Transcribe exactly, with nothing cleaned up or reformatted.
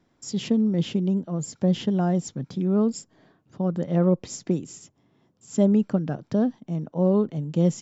precision machining of specialised materials for the aerospace semiconductor and oil and gas